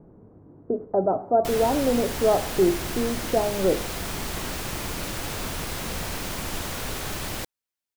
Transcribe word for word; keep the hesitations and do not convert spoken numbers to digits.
It's about forty-one minutes walk to Xishan Road.